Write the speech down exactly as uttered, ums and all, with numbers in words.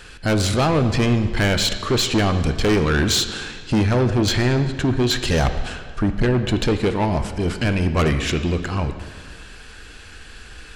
As Valentine passed Christian the tailor's, he held his hand to his cap, prepared to take it off if anybody should look out.